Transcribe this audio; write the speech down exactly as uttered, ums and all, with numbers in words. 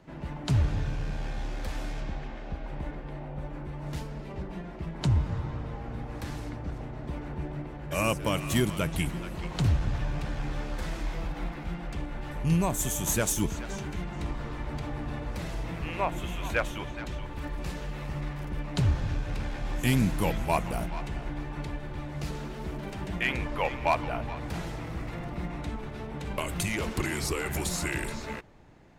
A partir daqui, nosso sucesso, nosso sucesso incomoda, incomoda. Aqui a presa é você.